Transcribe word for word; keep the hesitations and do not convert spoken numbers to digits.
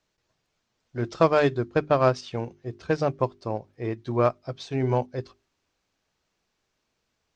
Le travail de préparation est très important et doit absolument être